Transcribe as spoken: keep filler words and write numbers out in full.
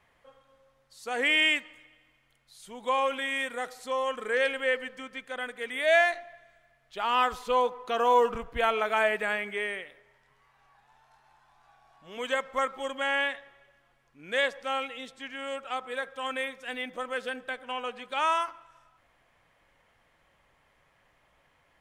सहित सुगौली रक्सौल रेलवे विद्युतीकरण के लिए चार सौ करोड़ रुपया लगाए जाएंगे। मुजफ्फरपुर में national institute of electronics and information technology का